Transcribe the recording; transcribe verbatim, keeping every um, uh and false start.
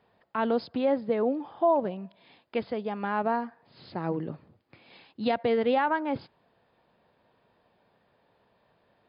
a los pies de un joven que se llamaba Saulo, y apedreaban a